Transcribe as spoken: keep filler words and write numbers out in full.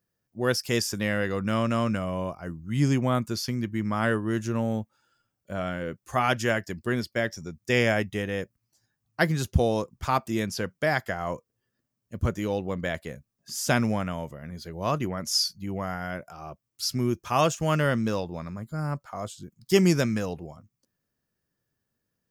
worst case scenario, I go, no, no, no. I really want this thing to be my original uh, project and bring this back to the day I did it. I can just pull, pop the insert back out and put the old one back in. Send one over. And he's like, well, do you want, do you want a smooth polished one or a milled one? I'm like, ah, oh, polished. Give me the milled one.